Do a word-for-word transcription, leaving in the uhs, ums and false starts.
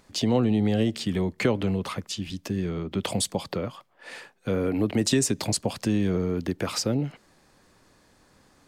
Effectivement, le numérique, il est au cœur de notre activité de transporteur. Euh, notre métier, c'est de transporter euh, des personnes.